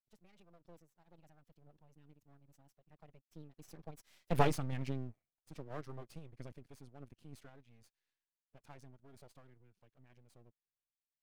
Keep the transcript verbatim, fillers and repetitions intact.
just managing remote employees is, I believe you guys have around fifty remote employees now, maybe it's more, maybe it's less, but you had quite a big team at least certain points. Advice on managing such a large remote team, because I think this is one of the key strategies that ties in with where this all started with, like, imagine the solo